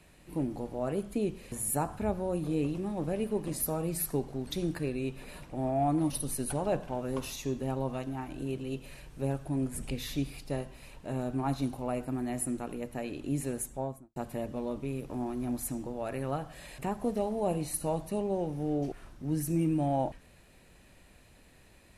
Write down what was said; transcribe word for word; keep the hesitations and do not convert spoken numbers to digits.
Govoriti zapravo je imao velikog istorijskog učinka ili ono što se zove povešću delovanja ili Wirkungsgeschichte. Mlađim kolegama ne znam da li je taj izraz poznat, a trebalo bi, o njemu sam govorila. Tako da ovu Aristotelovu uzmimo